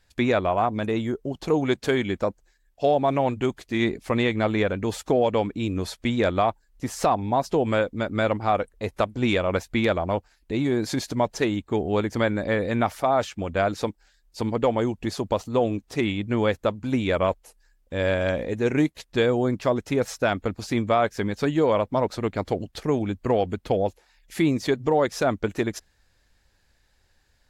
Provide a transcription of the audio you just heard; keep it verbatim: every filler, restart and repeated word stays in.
spelarna, men det är ju otroligt tydligt att har man någon duktig från egna leden, då ska de in och spela tillsammans då med, med, med de här etablerade spelarna. Och det är ju systematik och, och liksom en, en affärsmodell som, som de har gjort i så pass lång tid nu och etablerat eh, ett rykte och en kvalitetsstämpel på sin verksamhet som gör att man också då kan ta otroligt bra betalt. Finns ju ett bra exempel till exempel